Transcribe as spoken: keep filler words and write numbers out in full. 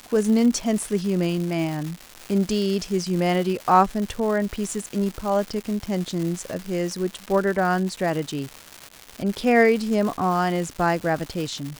was an intensely humane man. Indeed, his humanity often tore in pieces any politic intentions of his which bordered on strategy, and carried him on as by gravitation.